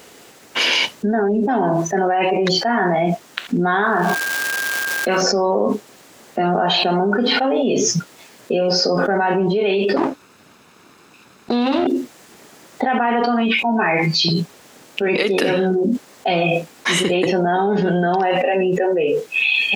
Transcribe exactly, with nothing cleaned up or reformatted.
Não, então, você não vai acreditar, né? Mas eu sou, eu acho que eu nunca te falei isso. Eu sou formada em Direito e trabalho atualmente com marketing. Porque eu, é, Direito não, não é pra mim também.